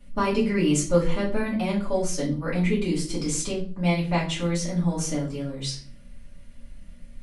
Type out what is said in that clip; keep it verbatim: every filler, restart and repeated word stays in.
By degrees, both Hepburn and Colson were introduced to distinct manufacturers and wholesale dealers.